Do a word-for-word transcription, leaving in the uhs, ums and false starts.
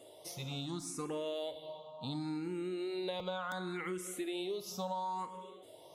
يسرا إن مع العسر يسرا